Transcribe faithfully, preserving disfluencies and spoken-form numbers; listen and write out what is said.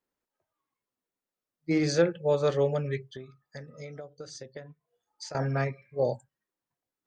The result was a Roman victory and end of the Second Samnite War.